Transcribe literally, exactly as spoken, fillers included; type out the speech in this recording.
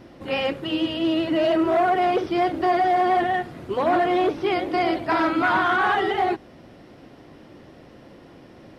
के पीर मुर्शिद मुर्शिद कमाल